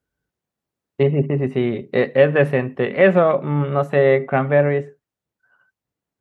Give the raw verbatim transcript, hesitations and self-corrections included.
Sí, sí, sí, sí, sí, e- es decente. Eso, mm, no sé, Cranberries.